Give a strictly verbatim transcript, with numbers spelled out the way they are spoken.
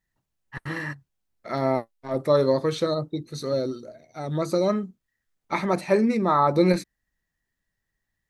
آه طيب اخش انا فيك في سؤال. آه مثلا احمد حلمي مع دنيا.